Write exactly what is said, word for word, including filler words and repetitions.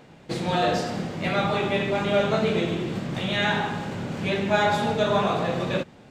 Smallest એમાં કોઈ ફેરફારની વાત નથી કરી. અહીંયા ફેરફાર શું કરવાનો છે તો કે